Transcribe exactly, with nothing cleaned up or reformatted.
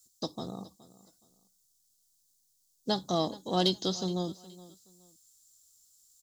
たかな。なんか割とその